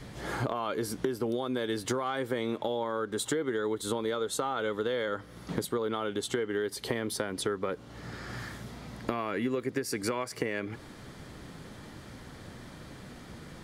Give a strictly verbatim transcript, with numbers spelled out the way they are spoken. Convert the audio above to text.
uh, is, is the one that is driving our distributor, which is on the other side over there. It's really not a distributor, it's a cam sensor, but uh, you look at this exhaust cam,